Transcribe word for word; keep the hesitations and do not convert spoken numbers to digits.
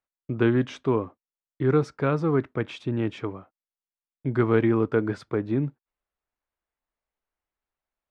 Да ведь что, и рассказывать почти нечего. Говорил это господин,